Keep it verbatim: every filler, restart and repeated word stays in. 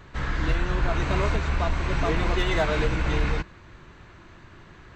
लेकिन वो कर लेता लो तो बात को चेंज कर रहा है लेकिन